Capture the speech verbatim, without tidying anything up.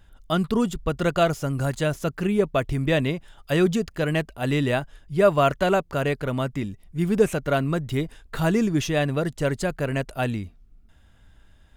अंत्रुज पत्रकार संघाच्या सक्रिय पाठिंब्याने आयोजित करण्यात आलेल्या या वार्तालाप कार्यक्रमातील विविध सत्रांमध्ये खालील विषयांवर चर्चा करण्यात आली.